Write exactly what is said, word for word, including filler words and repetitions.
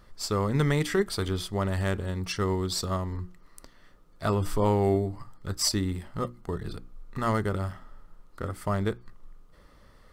So in the matrix, I just went ahead and chose um, L F O. Let's see, oh, where is it? Now I gotta gotta find it.